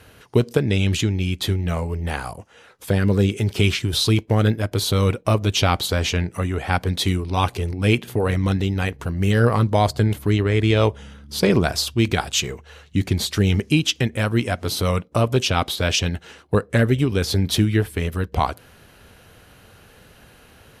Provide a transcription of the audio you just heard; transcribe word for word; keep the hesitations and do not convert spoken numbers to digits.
with the names you need to know now. Family, in case you sleep on an episode of The Chop Session or you happen to lock in late for a Monday night premiere on Boston Free Radio, say less, we got you. You can stream each and every episode of The Chop Session wherever you listen to your favorite podcast.